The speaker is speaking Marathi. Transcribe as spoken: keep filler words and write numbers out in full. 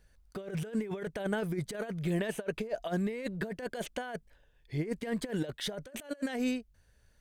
कर्ज निवडताना विचारात घेण्यासारखे अनेक घटक असतात हे त्यांच्या लक्षातच आलं नाही.